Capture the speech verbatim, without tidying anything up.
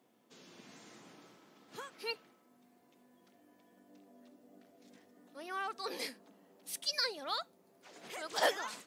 何笑うとんねん。好きなんやろ？よかった。